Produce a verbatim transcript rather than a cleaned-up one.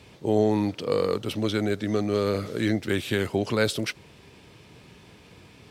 Und äh, das muss ja nicht immer nur irgendwelche Hochleistungssportler